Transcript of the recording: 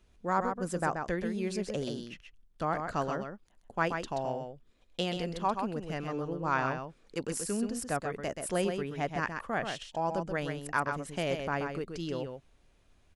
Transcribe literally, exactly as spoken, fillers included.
Robert was about thirty years of age, dark color, quite tall, and in talking with him a little while, it was soon discovered that slavery had not crushed all the brains out of his head by a good deal.